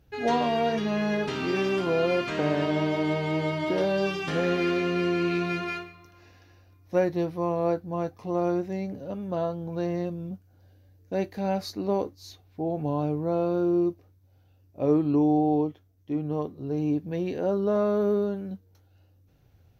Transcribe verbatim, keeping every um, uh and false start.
Why have you abandoned me? They divide my clothing among them. They cast lots for my robe. O Lord, do not leave me alone.